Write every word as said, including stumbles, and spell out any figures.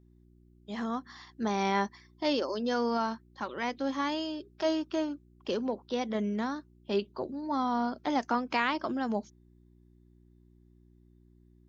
Vậy hả? Mà thí dụ như ờ, thật ra tôi thấy cái cái kiểu một gia đình đó thì cũng uh, ấy là con cái cũng là một